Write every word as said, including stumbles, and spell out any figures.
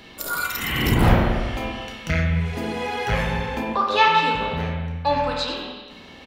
O que é aquilo? Um pudim?